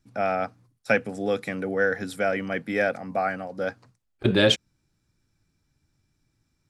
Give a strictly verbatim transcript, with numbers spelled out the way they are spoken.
uh, type of look into where his value might be at, I'm buying all day. Pedestrian.